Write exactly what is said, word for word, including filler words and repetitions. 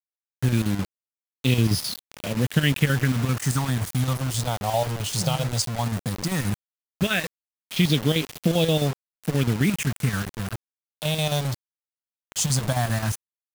who is a recurring character in the book. She's only in a few of them. She's not in all of them. She's not in this one that they did. But she's a great foil for the Reacher character. And she's a badass